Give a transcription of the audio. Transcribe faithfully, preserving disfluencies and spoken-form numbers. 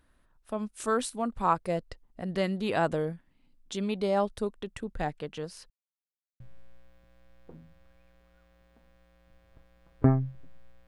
From first one pocket and then the other, Jimmie Dale took the two packages.